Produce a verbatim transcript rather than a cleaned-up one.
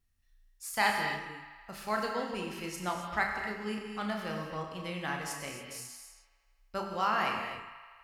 Sadly, affordable beef is not practically unavailable in the United States. But why?